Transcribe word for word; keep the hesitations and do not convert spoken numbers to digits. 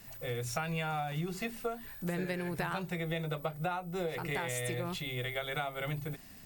eh, Sania Youssef, benvenuta, cantante che viene da Baghdad e che ci regalerà veramente